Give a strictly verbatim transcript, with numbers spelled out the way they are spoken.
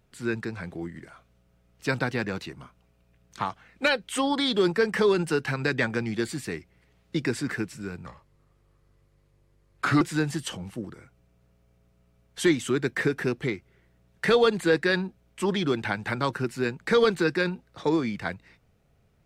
智恩跟韩国瑜啊，这样大家了解吗？好，那朱立伦跟柯文哲谈的两个女的是谁？一个是柯智恩哦，柯智恩是重复的，所以所谓的柯柯配，柯文哲跟朱立伦谈谈到柯智恩，柯文哲跟侯友宜谈